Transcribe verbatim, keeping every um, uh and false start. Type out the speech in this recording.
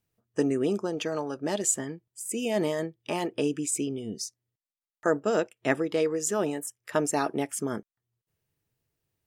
the New England Journal of Medicine, C N N, and A B C News. Her book, Everyday Resilience, comes out next month.